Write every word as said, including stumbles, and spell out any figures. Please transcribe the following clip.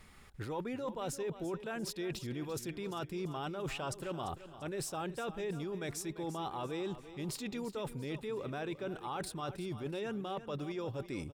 રોબિડો પાસે Portland state યુનિવર્સિટીમાંથી માનવશાસ્ત્રમાં અને Santa Fe, new મેક્સિકોમાં આવેલ ઇન્સ્ટિટ્યૂટ ઓફ નેટિવ અમેરિકન આર્ટ્સમાંથી વિનયનમાં પદવીઓ હતી.